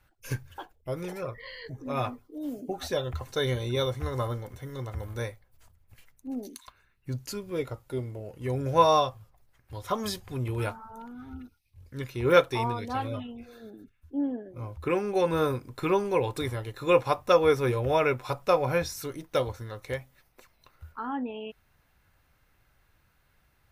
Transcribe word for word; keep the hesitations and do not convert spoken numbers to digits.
아니면 아 응, 혹시 약간 갑자기 그냥 얘기하다 생각나는 건 생각난 건데 응. 유튜브에 가끔 뭐 영화 뭐 삼십 분 요약 아, 이렇게 요약돼 있는 거 어, 있잖아요. 나는, 응. 어, 그런 거는 그런 걸 어떻게 생각해? 그걸 봤다고 해서 영화를 봤다고 할 수 있다고 생각해? 아니,